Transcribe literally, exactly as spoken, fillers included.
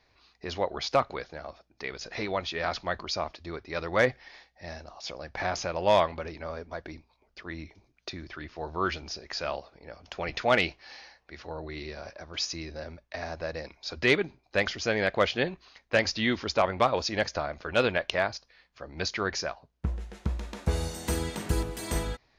is what we're stuck with. Now, David said, hey, why don't you ask Microsoft to do it the other way? And I'll certainly pass that along, but you know, it might be three, two, three, four versions of Excel, you know, twenty twenty before we uh, ever see them add that in. So David, thanks for sending that question in. Thanks to you for stopping by. We'll see you next time for another Netcast from Mister Excel.